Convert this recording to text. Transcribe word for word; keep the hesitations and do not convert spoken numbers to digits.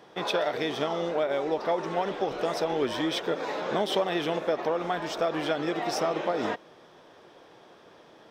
A região é o local de maior importância na logística, não só na região do petróleo, mas do estado de Janeiro, que está do país.